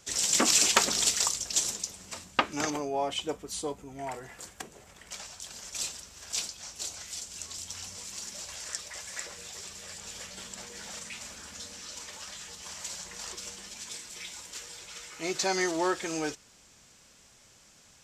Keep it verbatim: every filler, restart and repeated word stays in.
Now I'm going to wash it up with soap and water. Anytime you're working with